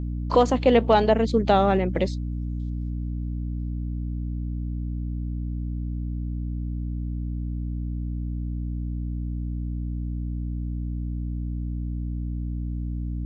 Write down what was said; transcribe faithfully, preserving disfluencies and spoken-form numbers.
cosas que le puedan dar resultados a la empresa.